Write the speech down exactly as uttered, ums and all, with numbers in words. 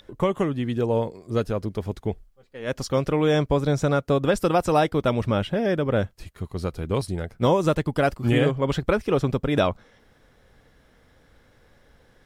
Koľko ľudí videlo zatiaľ túto fotku? Počkaj, ja to skontrolujem, pozriem sa na to. dvestodvadsať lajkov tam už máš, hej, dobre. Ty koko, za to je dosť inak. No, za takú krátku chvíľu, lebo však pred chvíľou som to pridal.